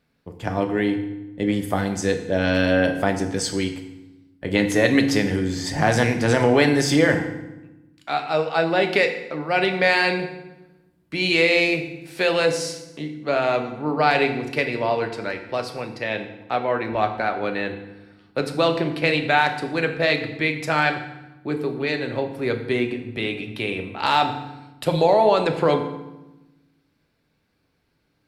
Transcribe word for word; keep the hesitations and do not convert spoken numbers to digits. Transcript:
Well, Calgary, maybe he finds it uh, finds it this week against Edmonton, who's hasn't doesn't have a win this year. I, I, I like it. Running man, B A, Phyllis. Uh, we're riding with Kenny Lawler tonight, plus one ten. I've already locked that one in. Let's welcome Kenny back to Winnipeg big time with a win and hopefully a big, big game. Um, tomorrow on the program.